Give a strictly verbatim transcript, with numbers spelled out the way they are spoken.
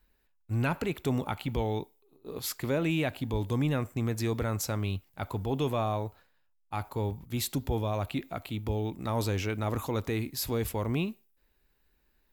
napriek tomu, aký bol skvelý, aký bol dominantný medzi obrancami, ako bodoval, ako vystupoval, aký, aký bol naozaj že na vrchole tej svojej formy,